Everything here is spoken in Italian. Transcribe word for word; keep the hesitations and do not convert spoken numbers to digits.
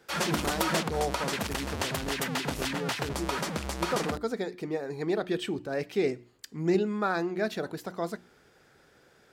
manca dopo aver seguito il mio servizio. Ricordo una cosa che, che, mi, che mi era piaciuta è che nel manga c'era questa cosa